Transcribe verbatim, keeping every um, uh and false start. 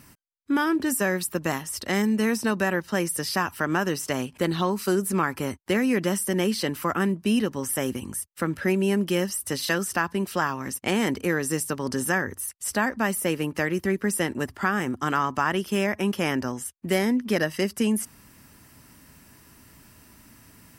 Mom deserves the best, and there's no better place to shop for Mother's Day than Whole Foods Market. They're your destination for unbeatable savings, from premium gifts to show-stopping flowers and irresistible desserts. Start by saving thirty-three percent with Prime on all body care and candles. Then get a fifteen